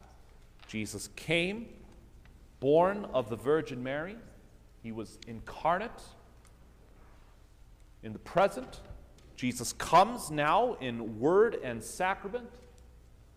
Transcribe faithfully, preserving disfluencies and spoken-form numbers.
Jesus came, born of the Virgin Mary. He was incarnate in the present. Jesus comes now in word and sacrament.